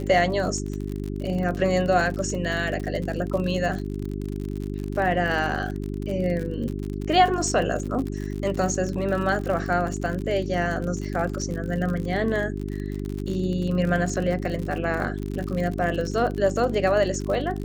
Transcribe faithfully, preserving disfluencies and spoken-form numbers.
años eh, aprendiendo a cocinar, a calentar la comida para eh, criarnos solas, ¿no? Entonces mi mamá trabajaba bastante, ella nos dejaba cocinando en la mañana y mi hermana solía calentar la, la comida para los dos. Las dos llegaba de la escuela